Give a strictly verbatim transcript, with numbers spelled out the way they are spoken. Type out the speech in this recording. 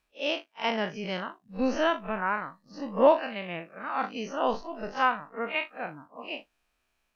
एक एनर्जी देना, दूसरा बनाना, उसको ग्रो करने में हेल्प करना, और तीसरा उसको बचाना, प्रोटेक्ट करना। ओके,